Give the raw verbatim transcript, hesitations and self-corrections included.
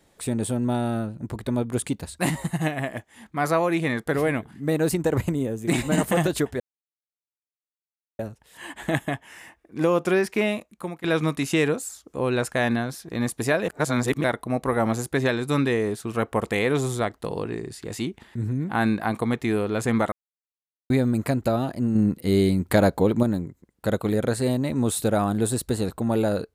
acciones son más, un poquito más brusquitas. Más aborígenes, pero bueno. Menos intervenidas, digamos, menos photoshopeadas. Lo otro es que como que los noticieros o las cadenas en especial pasan a sacar como programas especiales donde sus reporteros, sus actores y así uh-huh. han, han cometido las embarradas. Bien, me encantaba en, en Caracol, bueno, en Caracol y R C N mostraban los especiales como a la,